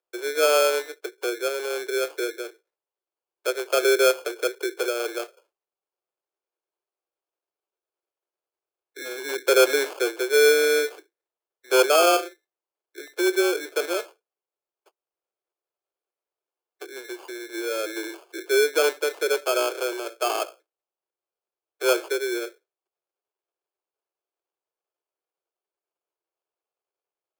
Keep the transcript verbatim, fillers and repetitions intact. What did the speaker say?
Para listo, entonces donar el tuyo y salvar. Entonces ya un tercero para rematar. La serie.